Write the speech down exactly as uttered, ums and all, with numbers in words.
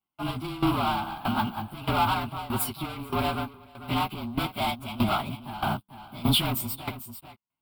I'm gonna do, uh, I'm, I'm, I'm thinking about hiring private security or whatever, and I can admit that to anybody. Uh, insurance inspectors,